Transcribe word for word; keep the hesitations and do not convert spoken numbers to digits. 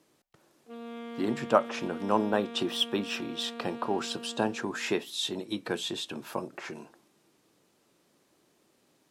The introduction of non-native species can cause substantial shifts in ecosystem function.